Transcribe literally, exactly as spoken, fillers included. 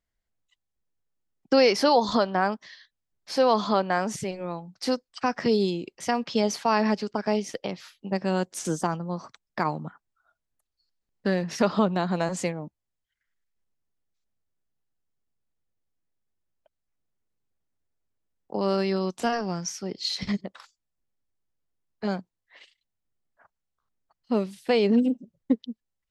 对，所以我很难，所以我很难形容。就它可以像 P S 五，它就大概是 F 那个纸张那么高嘛。对，所以很难很难形容。我有在玩 Switch，嗯，很废的。